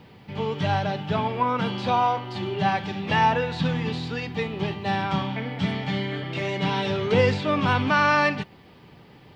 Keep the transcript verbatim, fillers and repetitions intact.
People that I don't want to talk to, like it matters who you're sleeping with now. Can I erase from my mind